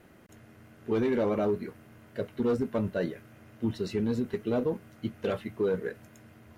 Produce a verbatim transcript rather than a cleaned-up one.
Puede grabar audio, capturas de pantalla, pulsaciones de teclado y tráfico de red.